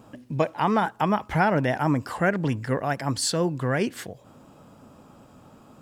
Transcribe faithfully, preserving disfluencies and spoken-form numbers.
But I'm not, I'm not proud of that. I'm incredibly, gr- like, I'm so grateful